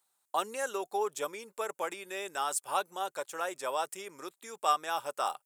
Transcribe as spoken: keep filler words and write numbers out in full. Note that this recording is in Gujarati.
અન્ય લોકો જમીન પર પડીને નાસભાગમાં કચડાઈ જવાથી મૃત્યુ પામ્યા હતા.